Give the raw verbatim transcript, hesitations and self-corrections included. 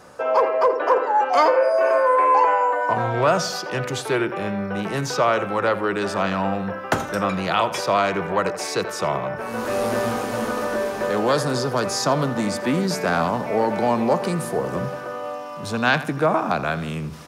I'm less interested in the inside of whatever it is I own than on the outside of what it sits on. It wasn't as if I'd summoned these bees down or gone looking for them. It was an act of God. I mean,